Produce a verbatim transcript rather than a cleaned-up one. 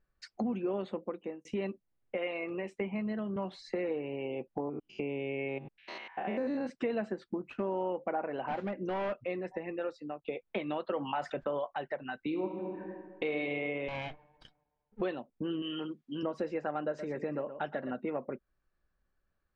Es curioso porque en, sí, en, en este género no sé, porque hay veces que las escucho para relajarme, no en este género, sino que en otro más que todo alternativo. Eh, bueno, mm, no sé si esa banda sigue siendo alternativa, porque